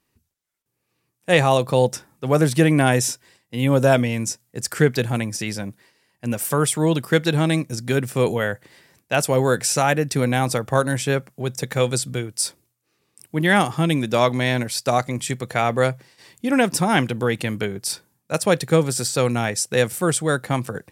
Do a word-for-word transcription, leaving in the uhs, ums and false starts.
Hey, Holocult. The weather's getting nice, and you know what that means. It's cryptid hunting season. And the first rule to cryptid hunting is good footwear. That's why we're excited to announce our partnership with Tecovas Boots. When you're out hunting the Dogman or stalking Chupacabra, you don't have time to break in boots. That's why Tecovas is so nice. They have first wear comfort.